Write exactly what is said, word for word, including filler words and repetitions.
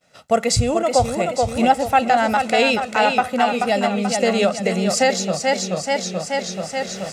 Porque si uno, Porque coge, si uno coge y no hace falta nada más que ir a la página oficial del Ministerio del Inserso,